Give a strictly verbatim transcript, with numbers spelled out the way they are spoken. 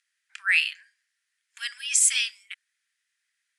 brain, when we say no,